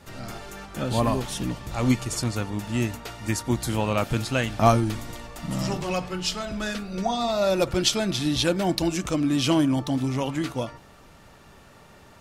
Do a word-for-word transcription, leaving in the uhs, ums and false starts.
Ah, voilà. C'est lourd. Ah oui, question, j'avais oublié. Despo toujours dans la punchline. Ah oui. Toujours dans la punchline, même moi, la punchline, je l'ai jamais entendue comme les gens ils l'entendent aujourd'hui, quoi.